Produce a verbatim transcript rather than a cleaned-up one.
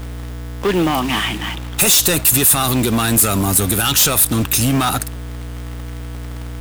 Guten Morgen, Herr Heinlein. Hashtag Wir fahren gemeinsam, also Gewerkschaften und Klimaakt.